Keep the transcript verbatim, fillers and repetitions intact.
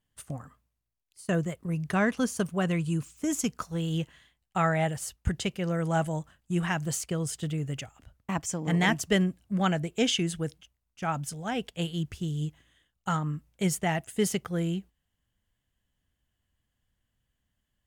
form. So that regardless of whether you physically are at a particular level, you have the skills to do the job. Absolutely. And that's been one of the issues with jobs like A E P, um, is that physically